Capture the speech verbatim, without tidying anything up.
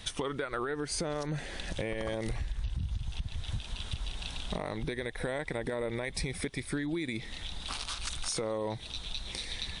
Just floated down the river some, and I'm digging a crack, and I got a nineteen fifty-three Wheatie. So